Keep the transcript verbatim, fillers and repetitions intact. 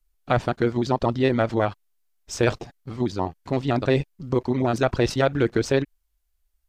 afin que vous entendiez ma voix. Certes, vous en conviendrez, beaucoup moins appréciable que celle